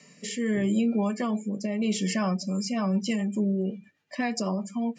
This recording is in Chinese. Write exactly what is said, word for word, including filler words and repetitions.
是英国政府在历史上曾向建筑物开凿窗户。